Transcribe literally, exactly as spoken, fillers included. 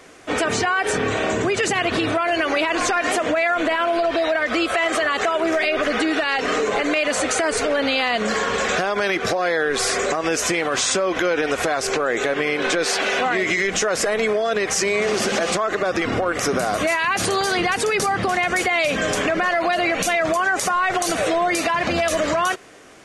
Tough shots. We just had to keep running them. We had to try to wear them down a little bit with our defense, and I thought we were able to do that and made us successful in the end. How many players on this team are so good in the fast break? I mean, just right. you, you can trust anyone, it seems. And talk about the importance of that. Yeah, absolutely. That's what we work on every day. No matter whether you're player one or five on the floor, you got to be able to run.